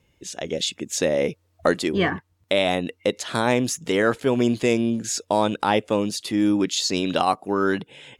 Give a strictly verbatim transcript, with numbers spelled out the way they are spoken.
I guess you could say, are doing. Yeah. And at times they're filming things on iPhones too, which seemed awkward.